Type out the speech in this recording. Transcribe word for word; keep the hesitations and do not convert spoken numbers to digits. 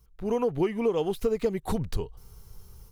পুরনো বইগুলোর অবস্থা দেখে আমি ক্ষুব্ধ।